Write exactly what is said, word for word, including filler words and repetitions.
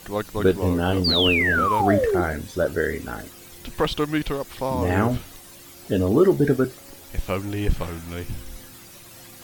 Like, like, but like, denying knowing him better. three times that very night. Depresto meter up five. Now, in a little bit of a... If only, if only.